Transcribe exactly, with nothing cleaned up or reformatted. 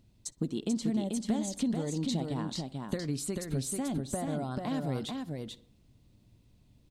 with the Internet's, with the Internet's best converting, best converting checkout. checkout. thirty-six percent better on average. average.